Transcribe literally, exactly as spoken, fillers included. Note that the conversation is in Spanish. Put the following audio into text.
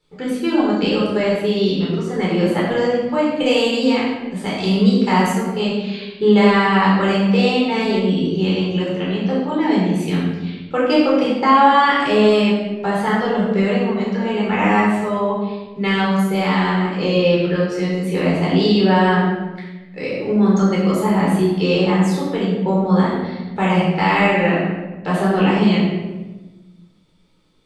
Al principio, como te digo, fue así, me puse nerviosa, pero después creería, o sea, en mi caso, que la cuarentena y el y el enclaustramiento fue una bendición. ¿Por qué? Porque estaba, eh, pasando los peores momentos del embarazo, náusea, eh, producción excesiva de saliva, eh, un montón de cosas así que eran súper incómodas para estar pasándolas en